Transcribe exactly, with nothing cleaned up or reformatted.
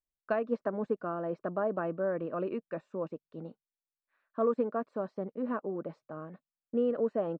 Kaikista musikaaleista Bye Bye Birdie oli ykkössuosikkini. Halusin katsoa sen yhä uudestaan, niin usein